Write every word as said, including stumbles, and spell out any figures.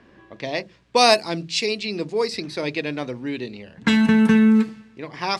Okay? But I'm changing the voicing so I get another root in here. You don't have